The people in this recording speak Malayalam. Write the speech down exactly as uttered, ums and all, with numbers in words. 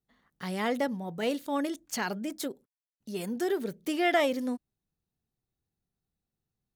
അയാൾടെ മൊബൈൽ ഫോണിൽ ഛർദ്ദിച്ചു. എന്തൊരു വൃത്തികേടായിരുന്നു.